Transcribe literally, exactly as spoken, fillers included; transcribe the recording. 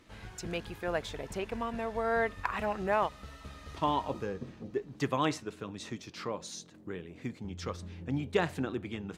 to make you feel like, should I take them on their word? I don't know. Part of the, the device of the film is who to trust, really. Who can you trust? And you definitely begin the